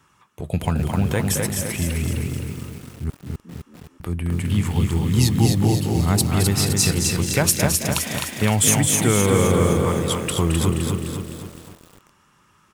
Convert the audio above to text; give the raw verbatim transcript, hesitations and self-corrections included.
pour comprendre le contexte, puis le, un peu du, du livre de Lise Bourbeau qui m'a inspiré cette série de podcasts. Et ensuite, euh, les autres... Les autres, les autres